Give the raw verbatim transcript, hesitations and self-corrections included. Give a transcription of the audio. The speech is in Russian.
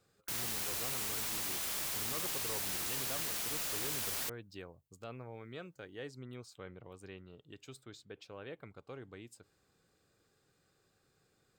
закрытыми глаза на многие вещи. Немного подробнее. Я недавно открыл свое небольшое дело. С данного момента я изменил свое мировоззрение. Я чувствую себя человеком, который боится